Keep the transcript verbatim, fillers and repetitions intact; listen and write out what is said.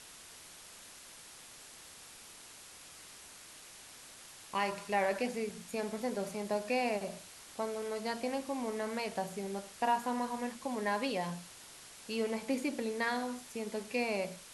Ay, claro que sí, cien por ciento. Siento que cuando uno ya tiene como una meta, si uno traza más o menos como una vía y uno es disciplinado, siento que